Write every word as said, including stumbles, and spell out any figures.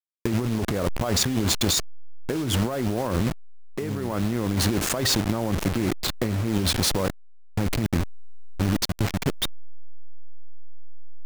he wouldn't look out of place. He was just, it was Ray Warren. Everyone knew him. He's a face that no one forgets. And he was just like, hey, Kenny,